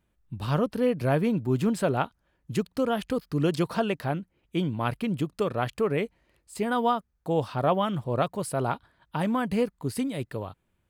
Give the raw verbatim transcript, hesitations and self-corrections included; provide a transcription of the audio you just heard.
ᱵᱷᱟᱨᱚᱛ ᱨᱮ ᱰᱨᱟᱭᱵᱷᱤᱝ ᱵᱩᱡᱩᱱ ᱥᱟᱞᱟᱜ ᱡᱩᱠᱛᱚᱨᱟᱥᱴᱨᱚ ᱛᱩᱞᱟᱹᱡᱚᱠᱷᱟ ᱞᱮᱠᱷᱟᱱ, ᱤᱧ ᱢᱟᱨᱠᱤᱱ ᱡᱩᱠᱛᱚᱨᱟᱥᱴᱨᱚ ᱨᱮ ᱥᱮᱬᱟᱣᱟᱜ ᱠᱚ ᱦᱟᱨᱟᱣᱟᱱ ᱦᱚᱨᱟ ᱠᱚ ᱥᱟᱞᱟᱜ ᱟᱭᱢᱟ ᱰᱷᱮᱨ ᱠᱩᱥᱤᱧ ᱟᱹᱭᱠᱟᱹᱣᱟ ᱾